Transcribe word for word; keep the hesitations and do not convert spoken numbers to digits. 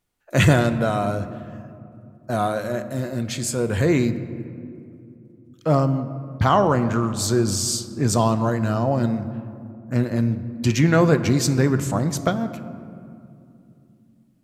And, uh, uh, and she said, hey, um, Power Rangers is, is on right now. And, and, and did you know that Jason David Frank's back?